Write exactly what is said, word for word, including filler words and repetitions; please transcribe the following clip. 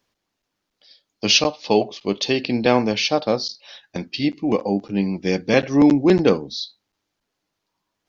The shopfolks were taking down their shutters and people were opening their bedroom windows.